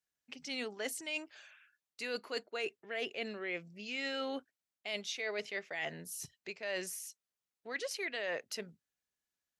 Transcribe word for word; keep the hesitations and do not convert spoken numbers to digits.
continue listening. Do a quick wait, rate and review, and share with your friends, because we're just here to to